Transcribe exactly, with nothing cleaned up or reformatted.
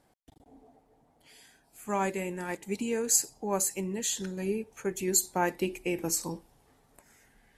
Friday Night Videos was initially produced by Dick Ebersol.